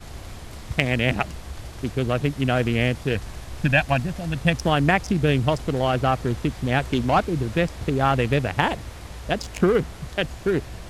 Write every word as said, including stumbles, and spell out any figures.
pan out, because I think you know the answer to that one. Just on the text line, Maxi being hospitalised after a six and out gig might be the best P R they've ever had. That's true. That's true.